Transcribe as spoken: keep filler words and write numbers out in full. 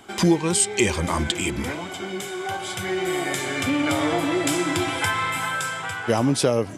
Pures Ehrenamt eben. Wir haben uns ja